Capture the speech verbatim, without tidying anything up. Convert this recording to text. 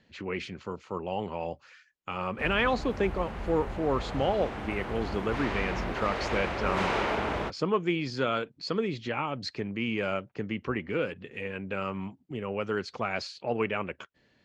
situation for for long haul. Um, and I also think for for small vehicles, delivery vans and trucks, that um, some of these uh, some of these jobs can be uh, can be pretty good. And um, you know, whether it's class all the way down to